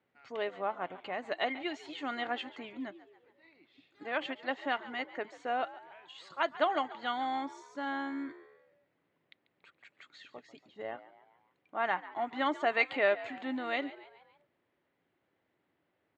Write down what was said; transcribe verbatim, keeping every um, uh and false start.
Pourrait voir à l'occasion. À lui aussi, j'en ai rajouté une. D'ailleurs, je vais te la faire mettre comme ça. Tu seras dans l'ambiance. Je crois que c'est hiver. Voilà, ambiance avec euh, pull de Noël.